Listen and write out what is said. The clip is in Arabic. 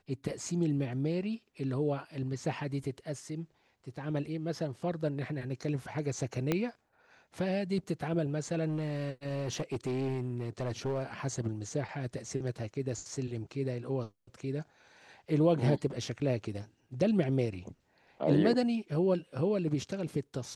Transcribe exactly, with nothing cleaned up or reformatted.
التقسيم المعماري اللي هو المساحة دي تتقسم، تتعمل ايه مثلا، فرضا ان احنا هنتكلم في حاجة سكنية، فدي بتتعمل مثلا آه، شقتين ثلاث شقق حسب المساحة، تقسيمتها كده، السلم كده، الأوض كده، الواجهة مم. تبقى شكلها كده. ده المعماري. ايوه. المدني هو ال- هو اللي بيشتغل في التصميم